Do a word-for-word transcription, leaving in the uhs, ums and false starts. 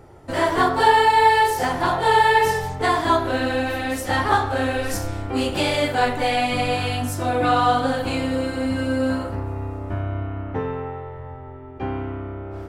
The helpers, the helpers, the helpers, the helpers, we give our thanks for all of you.